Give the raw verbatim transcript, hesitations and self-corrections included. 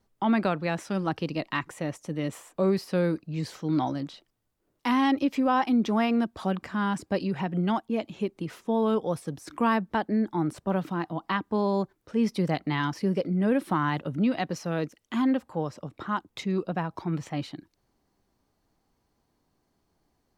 Oh my God, we are so lucky to get access to this oh so useful knowledge. And if you are enjoying the podcast, but you have not yet hit the follow or subscribe button on Spotify or Apple, please do that now so you'll get notified of new episodes and, of course, of part two of our conversation.